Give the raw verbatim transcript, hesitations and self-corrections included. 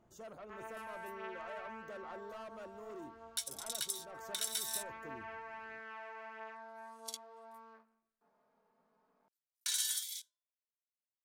شرح المسمى بالعمدة العلامة النوري الحنفي النقشبندي التوكلي.